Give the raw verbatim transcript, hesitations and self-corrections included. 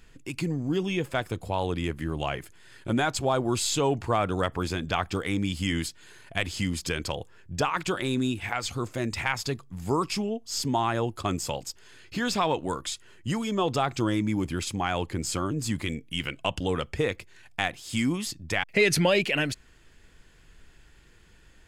it can really affect the quality of your life. And that's why we're so proud to represent Doctor Amy Hughes at Hughes Dental. Doctor Amy has her fantastic virtual smile consults. Here's how it works. You email Doctor Amy with your smile concerns. You can even upload a pic at Hughes. Hey, it's Mike, and I'm...